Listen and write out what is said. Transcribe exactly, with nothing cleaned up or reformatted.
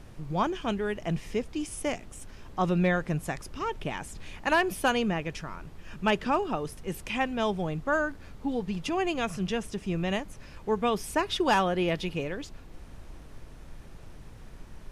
one hundred fifty-six of American Sex Podcast, and I'm Sunny Megatron. My co-host is Ken Melvoin Berg, who will be joining us in just a few minutes. We're both sexuality educators,